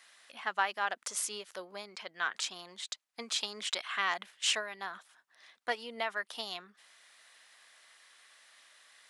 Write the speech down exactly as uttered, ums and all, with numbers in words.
Have I got up to see if the wind had not changed, and changed it had, sure enough, but you never came.